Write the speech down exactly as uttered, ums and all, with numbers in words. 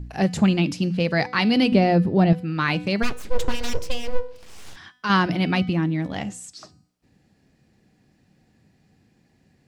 a twenty nineteen favorite. I'm going to give one of my favorites from twenty nineteen, um, and it might be on your list.